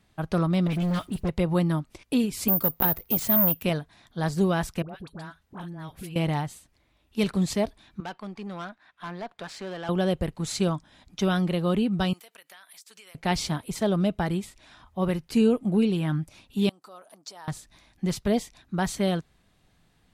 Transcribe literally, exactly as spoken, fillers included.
Bartolomé Merino i Pepe Bueno, i Sincopat i Sant Miquel, les dues que va tocar amb Nau Figueres. I el concert va continuar amb l'actuació de l'aula de percussió. Joan Gregori va interpretar Estudi de Caixa i Salomé París, Overture William i Encore Jazz. Després va ser el